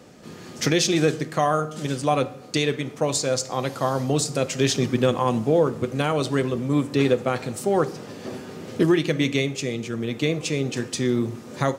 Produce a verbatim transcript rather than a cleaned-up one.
Traditionally, the, the car, I mean, there's a lot of data being processed on a car. Most of that traditionally has been done on board. But now, as we're able to move data back and forth, it really can be a game changer. I mean, a game changer to how